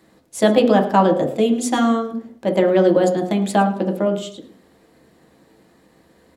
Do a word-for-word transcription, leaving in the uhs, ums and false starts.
Some people have called it the theme song, but there really wasn't a theme song for the Frost